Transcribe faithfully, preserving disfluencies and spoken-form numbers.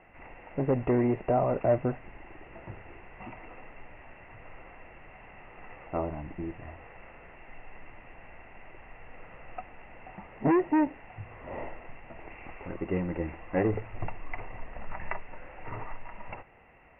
That's the dirtiest ballot ever. Saw it on eBay. Start the game again. Ready?